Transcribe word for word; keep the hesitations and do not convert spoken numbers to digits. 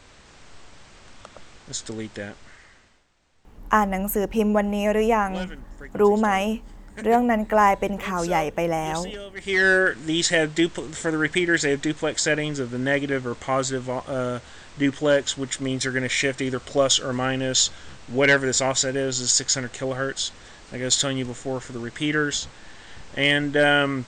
Let's delete that. อ่านหนังสือพิมพ์วันนี้หรือยังรู้ไหมเรื่องนั้นกลายเป็นข่าวใหญ่ไปแล้ว Over here, these have dupl- for the repeaters. They have duplex settings of the negative or positive uh, duplex, which means they're going to shift either plus or minus whatever this offset is. Is six hundred kilohertz, like I was telling you before for the repeaters. And um,